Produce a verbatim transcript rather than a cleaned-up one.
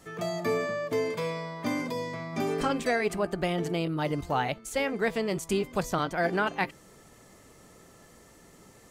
Contrary to what the band's name might imply, Sam Griffin and Steve Poissant are not actually